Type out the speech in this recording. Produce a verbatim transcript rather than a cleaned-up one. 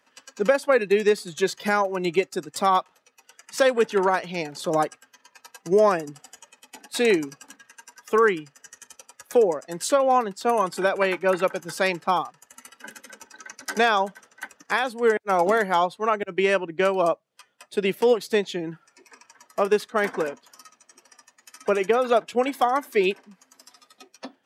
The best way to do this is just count when you get to the top. Say with your right hand. So like one, two, three, four, and so on and so on. So that way it goes up at the same time. Now, as we're in our warehouse, we're not going to be able to go up to the full extension of this crank lift. But it goes up twenty-five feet.